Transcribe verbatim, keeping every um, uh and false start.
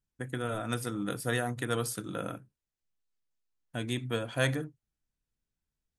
ده كده انزل سريعا كده بس ال- هجيب حاجة